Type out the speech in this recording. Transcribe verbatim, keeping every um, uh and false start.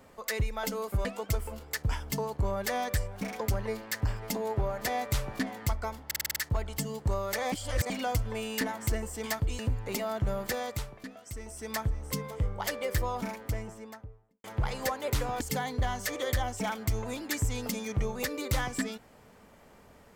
Oh, Eddie man, no for Copefu. Oh, collect. Oh, Wale. Oh, Wallet. Makam. Body too correct. She love me. Sensima. They all love it. Sensima. Why they for her? Benzema. Why you want a dance? Kind dance. You the dance. I'm doing the singing. You doing the dancing.